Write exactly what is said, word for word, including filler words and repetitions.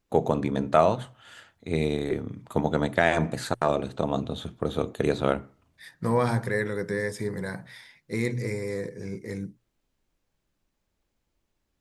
co-condimentados, eh, como que me cae pesado el estómago, entonces por eso quería saber. No vas a creer lo que te voy a decir, mira, el, eh, el- el